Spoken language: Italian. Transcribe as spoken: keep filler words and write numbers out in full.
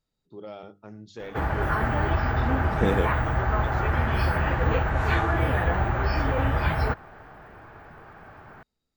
Angelico.